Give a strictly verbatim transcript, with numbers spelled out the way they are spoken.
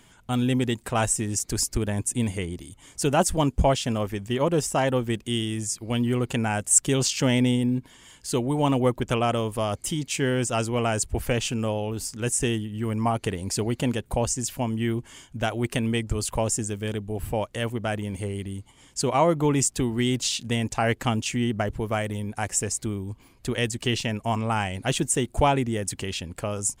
unlimited classes to students in Haiti. So that's one portion of it. The other side of it is when you're looking at skills training. So we want to work with a lot of uh, teachers as well as professionals. Let's say you're in marketing. So we can get courses from you that we can make those courses available for everybody in Haiti. So our goal is to reach the entire country by providing access to, to education online. I should say quality education, because